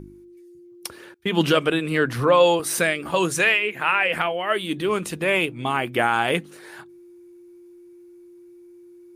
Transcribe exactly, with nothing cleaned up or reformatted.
People jumping in here. Dro saying, Jose, hi, how are you doing today, my guy?